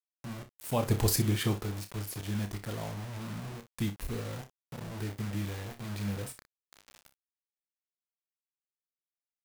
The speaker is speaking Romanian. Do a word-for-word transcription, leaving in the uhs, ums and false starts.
foarte posibil și o predispoziție genetică la un tip de gândire ingineresc.